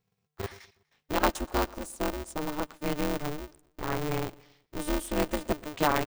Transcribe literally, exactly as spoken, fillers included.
Ya çok haklısın, sana hak veriyorum. Yani uzun süredir de bu gerginlik